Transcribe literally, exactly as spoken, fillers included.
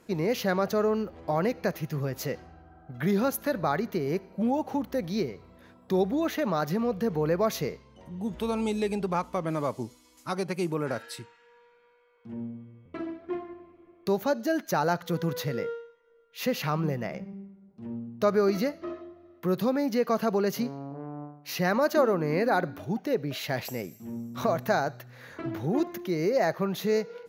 কিনে শ্যামাচরণ অনেকটা থিতু হয়েছে। গৃহস্থের বাড়িতে কুয়ো খুঁড়তে গিয়ে তবুও সে মাঝে মধ্যে বলে বসে, গুপ্তধন মিললে কিন্তু ভাগ পাবে না বাপু, আগে থেকেই বলে রাখছি। তোফাজ্জল চালাক চতুর ছেলে, সে সামলে নেয়। তবে ওই যে প্রথমেই যে কথা বলেছি, শ্যামাচরণের আর ভূতে বিশ্বাস নেই, অর্থাৎ ভূতকে এখন সে